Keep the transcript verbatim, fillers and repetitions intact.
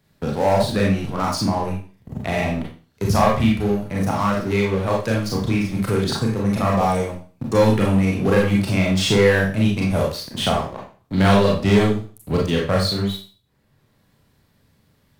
We're all Sudanese, we're not Somali, and it's our people, and it's an honor to be able to help them. So please, if you could, just click the link in our bio, go donate, whatever you can, share, anything helps, inshallah. May Allah deal with the oppressors